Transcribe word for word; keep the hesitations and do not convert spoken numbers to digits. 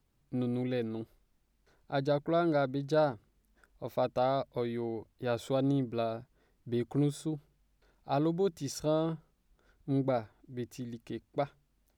nunulenu. Aja keluarga beja ofata oyo yasuani bla beklusu alobo tisera ngba betilikekpa